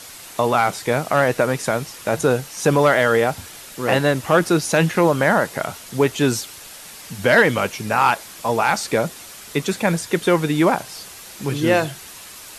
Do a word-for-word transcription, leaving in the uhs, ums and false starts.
Alaska. All right, that makes sense. That's a similar area. Right. And then parts of Central America, which is very much not Alaska. It just kind of skips over the U S, which yeah. is